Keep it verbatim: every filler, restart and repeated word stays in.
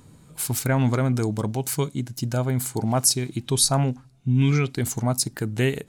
в реално време да я обработва и да ти дава информация, и то само нужната информация къде